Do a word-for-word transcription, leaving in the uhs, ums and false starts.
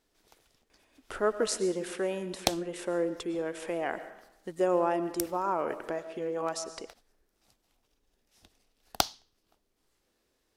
Purposely refrained from referring to your affair, though I am devoured by curiosity.